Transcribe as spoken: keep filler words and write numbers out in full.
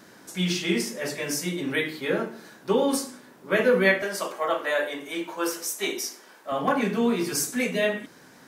species, as you can see in red here, those whether reactants or product they are in aqueous states. Uh, what you do is you split them